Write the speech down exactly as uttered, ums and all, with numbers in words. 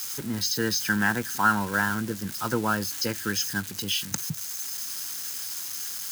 Witness to this dramatic final round of an otherwise decorous competition.